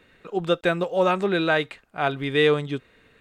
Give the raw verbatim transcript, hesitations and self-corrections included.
updateando o dándole like al video en YouTube.